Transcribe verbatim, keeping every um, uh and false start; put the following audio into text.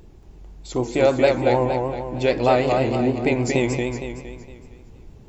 Sophia Blackmore, Jack Lai and Wu Peng Seng.